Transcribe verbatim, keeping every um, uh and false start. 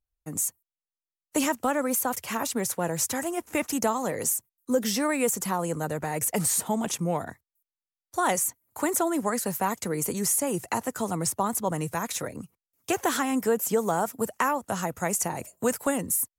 They have buttery soft cashmere sweaters starting at fifty dollars, luxurious Italian leather bags, and so much more. Plus, Quince only works with factories that use safe, ethical, and responsible manufacturing. Get the high-end goods you'll love without the high price tag with Quince.